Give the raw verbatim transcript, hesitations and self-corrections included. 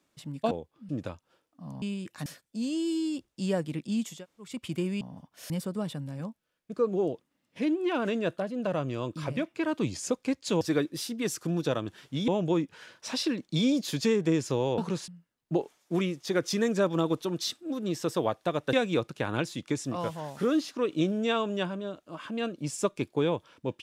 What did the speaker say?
십니까? 어, 입니다. 어, 이, 이 이야기를 이 주장 혹시 비대위 안에서도 하셨나요? 그러니까 뭐 했냐 안 했냐 따진다라면 가볍게라도 있었겠죠. 제가 씨비에스 근무자라면 이 뭐 뭐 사실 이 주제에 대해서 어, 그렇습니다. 뭐 우리 제가 진행자분하고 좀 친분이 있어서 왔다 갔다 이야기 어떻게 안 할 수 있겠습니까? 어허. 그런 식으로 있냐 없냐 하면 하면 있었겠고요. 뭐